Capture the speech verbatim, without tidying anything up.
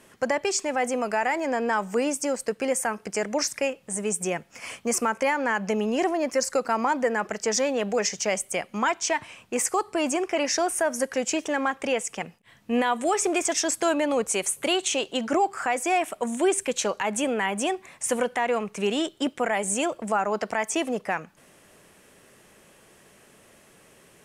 Подопечные Вадима Гаранина на выезде уступили санкт-петербургской «Звезде». Несмотря на доминирование тверской команды на протяжении большей части матча, исход поединка решился в заключительном отрезке. На восемьдесят шестой минуте встречи игрок хозяев выскочил один на один с вратарем Твери и поразил ворота противника.